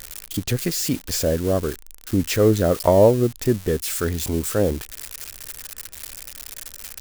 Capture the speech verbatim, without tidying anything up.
He took his seat beside Robert, who chose out all the tidbits for his new friend.